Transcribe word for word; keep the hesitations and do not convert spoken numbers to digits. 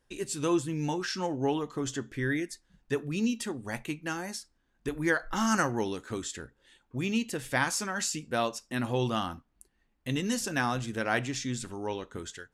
It's those emotional roller coaster periods that we need to recognize that we are on a roller coaster. We need to fasten our seatbelts and hold on. And in this analogy that I just used of a roller coaster,